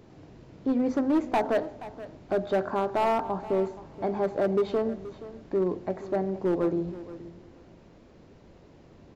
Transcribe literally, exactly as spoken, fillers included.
It recently started a Jakarta office and has ambitions to expand globally.